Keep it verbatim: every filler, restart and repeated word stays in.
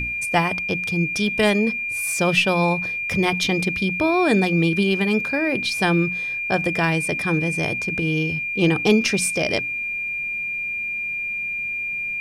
that it can deepen social connection to people and like maybe even encourage some of the guys that come visit to be, you know, interested.